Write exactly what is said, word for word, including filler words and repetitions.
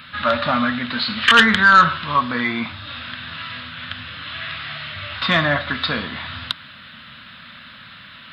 By the time I get this in the freezer, it'll be ten after two.